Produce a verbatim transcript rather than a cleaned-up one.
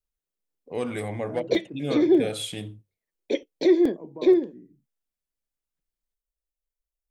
قول لي هم اربعة وعشرين ولا ستة وعشرين؟ أربعة وعشرين.